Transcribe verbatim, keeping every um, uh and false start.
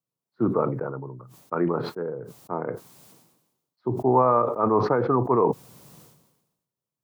スーパーみたいなものがありまして、はい、そこはあの最初の頃